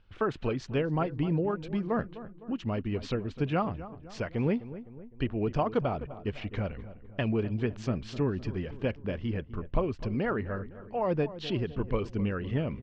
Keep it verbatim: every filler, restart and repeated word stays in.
First place, there might be more to be learnt, which might be of service to John. Secondly, people would talk about it if she cut him, and would invent some story to the effect that he had proposed to marry her, or that she had proposed to marry him.